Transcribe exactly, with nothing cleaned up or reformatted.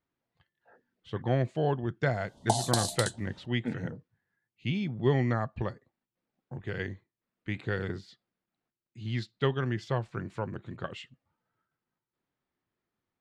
So going forward with that, this is going to affect next week for him. He will not play, okay, because he's still going to be suffering from the concussion.